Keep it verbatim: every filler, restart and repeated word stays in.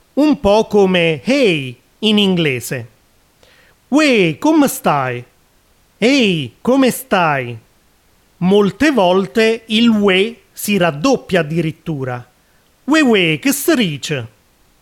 un po' come hey in inglese. Uè, come stai? Ehi, come stai? Molte volte il uè si raddoppia addirittura. Uè uè, che si dice?